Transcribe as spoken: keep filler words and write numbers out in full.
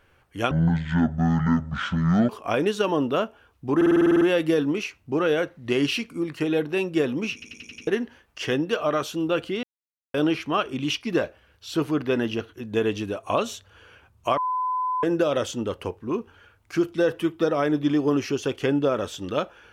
Yalnızca böyle bir şey yok. Aynı zamanda buraya gelmiş, buraya değişik ülkelerden gelmişlerin kendi arasındaki dayanışma, ilişki de sıfır denecek derecede az. Kendi arasında toplu. Kürtler, Türkler aynı dili konuşuyorsa kendi arasında.